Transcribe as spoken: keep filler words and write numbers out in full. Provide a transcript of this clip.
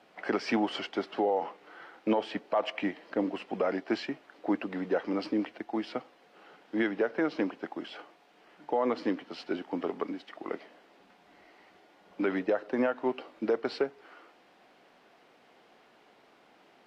красиво същество носи пачки към господарите си, които ги видяхме на снимките, кои са. Вие видяхте ли на снимките, кои са? Кой е на снимките с тези контрабандисти, колеги? Да видяхте някой от ДПС?